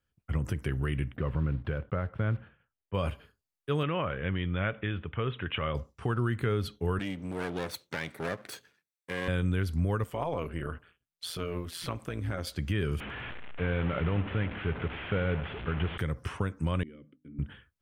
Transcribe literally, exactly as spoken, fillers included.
I don't think they rated government debt back then. But Illinois, I mean, that is the poster child. Puerto Rico's already more or less bankrupt, and there's more to follow here. So something has to give. And I don't think that the feds are just going to print money up and